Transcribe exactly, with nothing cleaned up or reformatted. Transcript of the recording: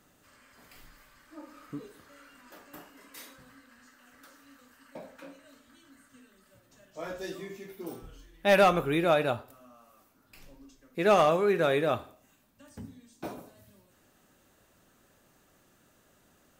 Ai të gjyqi këtu. E ra me kry, i ra, i ra. I ra, i ra, i ra.